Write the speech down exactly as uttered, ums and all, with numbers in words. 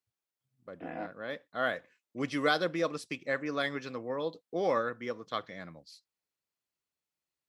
by doing yeah. that, right? All right. Would you rather be able to speak every language in the world or be able to talk to animals?